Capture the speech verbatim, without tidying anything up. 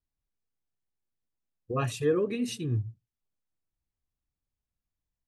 O Archeiro ou o Genshin?